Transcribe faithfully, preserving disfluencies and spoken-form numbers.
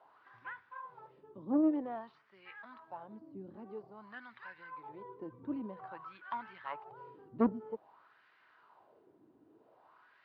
Remue Ménage, c'est onze femmes sur Radio Zone quatre-vingt-treize virgule huit tous les mercredis en direct de dix-sept heures.